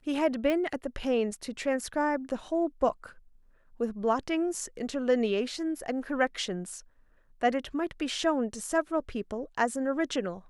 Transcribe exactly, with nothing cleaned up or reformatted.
He had been at the pains to transcribe the whole book, with blottings, interlineations, and corrections, that it might be shown to several people as an original.